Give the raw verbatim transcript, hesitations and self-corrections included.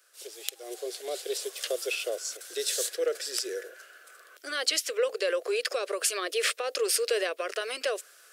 de am consumat trei sute patruzeci și șase, deci factura pe zero. În acest bloc de locuit cu aproximativ patru sute de apartamente au